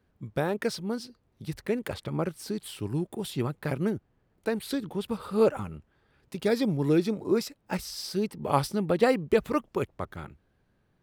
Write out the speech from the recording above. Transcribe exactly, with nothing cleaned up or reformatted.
Banks منٛز یتھ کٔنۍ کسٹمرن سۭتۍ سلوک اوس یوان کرنہٕ تمہ سۭتۍ گوس بہٕ حٲران تکیاز ملٲزم ٲسۍ اسہ سۭتۍ آسنہٕ بجایہ بے پھرُک پٲٹھۍ پکان۔